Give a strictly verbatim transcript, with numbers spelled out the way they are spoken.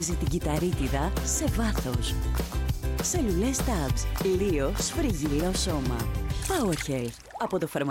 την κυταρίτιδα σε βάθος. Cellulase Tabs. Λίο σφριγγυλό σώμα. Power Health. Από το